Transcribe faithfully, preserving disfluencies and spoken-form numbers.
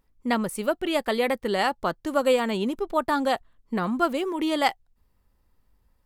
நம்ம சிவப்பிரியா கல்யாணத்துல பத்து வகையான இனிப்பு போட்டாங்க, நம்பவே முடியல.